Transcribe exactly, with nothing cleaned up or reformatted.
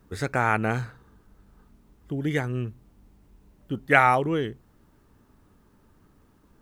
เทศกาลนะดูหรือยังหยุดยาวด้วย